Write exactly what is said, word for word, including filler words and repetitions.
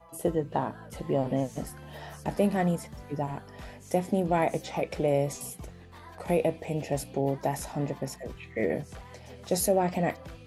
considered that, to be honest. I think I need to do that. Definitely write a checklist, create a Pinterest board. That's one hundred percent true. Just so I can